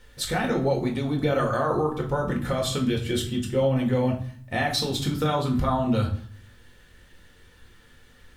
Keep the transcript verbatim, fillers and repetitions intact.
It's kind of what we do. We've got our artwork department, custom, that just keeps going and going. Axles, two thousand pound uh,